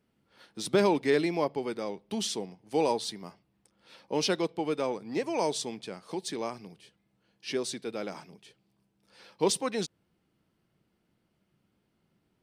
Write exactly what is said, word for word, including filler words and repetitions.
Zbehol k Elimu a povedal, tu som, volal si ma. On však odpovedal, nevolal som ťa, chod si ľahnúť. Šiel si teda ľahnúť. Hospodin